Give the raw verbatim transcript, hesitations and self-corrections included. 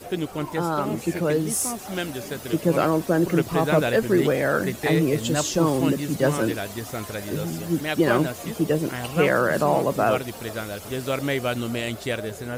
Um, because, because Arnold Glenn can pop up everywhere, and he has just shown that he doesn't, he, you know, he doesn't care at all about